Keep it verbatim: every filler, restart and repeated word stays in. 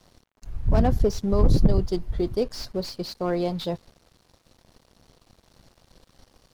One of his most noted critics was historian Jeff.